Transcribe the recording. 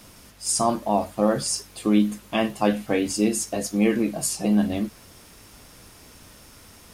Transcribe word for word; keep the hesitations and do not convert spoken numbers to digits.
Some authors treat antiphrasis as merely a synonym.